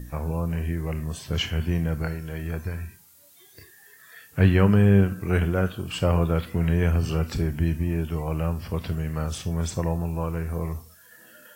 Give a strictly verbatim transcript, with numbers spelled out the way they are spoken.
اخوانه و المستشهدین بین یدیه. ایام رحلت و شهادتگونه حضرت بی بی دو عالم فاطمه معصومه سلام الله علیها رو